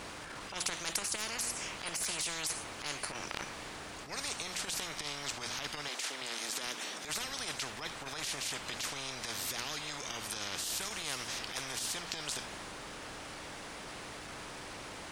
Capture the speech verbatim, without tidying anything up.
altered mental status, and seizures and coma. One of the interesting things with hyponatremia is that there's not really a direct relationship between the value of the sodium and the symptoms that